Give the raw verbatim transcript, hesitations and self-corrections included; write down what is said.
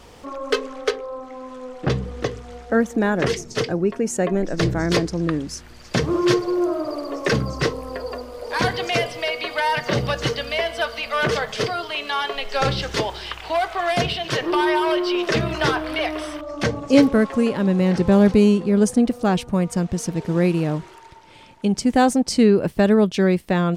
Earth Matters, a weekly segment of environmental news. Our demands may be radical, but the demands of the Earth are truly non-negotiable. Corporations and biology do not mix. In Berkeley, I'm Amanda Bellerby. You're listening to Flashpoints on Pacifica Radio. In two thousand two, a federal jury found